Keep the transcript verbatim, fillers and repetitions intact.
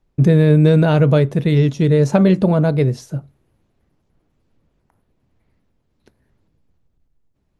근데는 아르바이트를 일주일에 삼 일 동안 하게 됐어.